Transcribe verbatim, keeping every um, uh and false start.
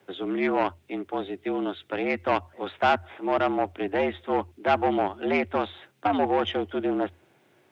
razumljivo in pozitivno sprejeto. Ostati moramo pri dejstvu, da bomo letos, pa mogoče tudi v naslednjem